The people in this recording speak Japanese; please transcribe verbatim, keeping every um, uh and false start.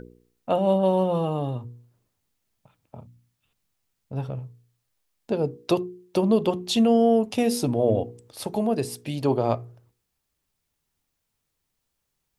ああ、だから、だからど、どの、どっちのケースも、そこまでスピードが、